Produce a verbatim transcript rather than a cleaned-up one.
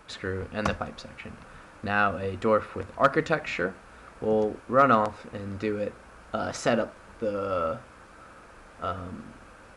screw and the pipe section. Now a dwarf with architecture will run off and do it, uh, set up the um,